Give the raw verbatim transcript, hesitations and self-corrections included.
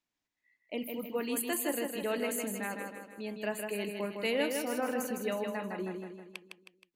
El futbolista se retiró lesionado, mientras que el portero solo recibió una amarilla.